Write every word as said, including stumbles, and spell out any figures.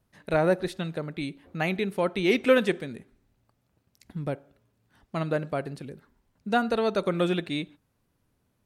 Radhakrishnan committee nineteen forty ఎయిట్లోనే చెప్పింది, but మనం దాన్ని పాటించలేదు. దాని తర్వాత కొన్ని రోజులకి